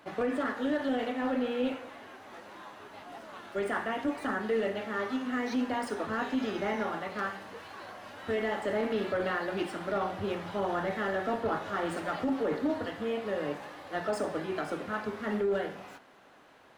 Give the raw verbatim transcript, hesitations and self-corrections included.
บริจาคเลือดเลยนะคะวันนี้บริจาคได้ทุกสามเดือนนะคะยิ่งให้ยิ่งได้สุขภาพที่ดีแน่นอนนะคะเพื่อจะได้มีปริมาณโลหิตสำรองเพียงพอนะคะแล้วก็ปลอดภัยสำหรับผู้ป่วยทั่วประเทศเลยแล้วก็ส่งผลดีต่อสุขภาพทุกท่านด้วย